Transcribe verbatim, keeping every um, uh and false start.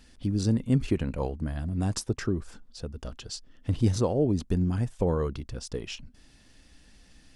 "He was an impudent old man, and that's the truth," said the Duchess, "and he has always been my thorough detestation."